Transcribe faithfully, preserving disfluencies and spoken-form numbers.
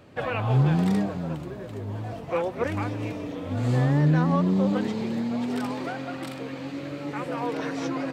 Dobrý? Ne, nahoru to začne.